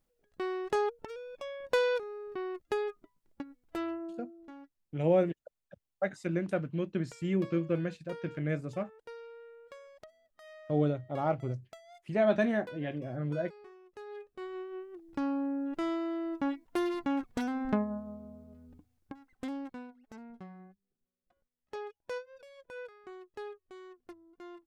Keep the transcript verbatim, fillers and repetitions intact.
اللي هو العكس اللي انت بتنط بالسي وتفضل ماشي تقتل في الناس ده، صح؟ هو ده انا عارفه ده. في لعبة تانية يعني انا متأكد.